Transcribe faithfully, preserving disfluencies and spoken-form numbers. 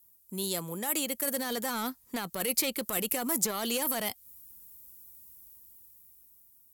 நீ என் முன்னாடி இருக்கிறதுனாலதான் நான் பரீட்சைக்கு படிக்காம ஜாலியா வரேன்.